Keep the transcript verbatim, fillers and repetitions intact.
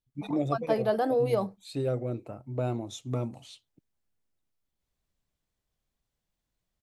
Vamos a ver. ¿Aguanta ir al Danubio? Sí, aguanta. Vamos, vamos.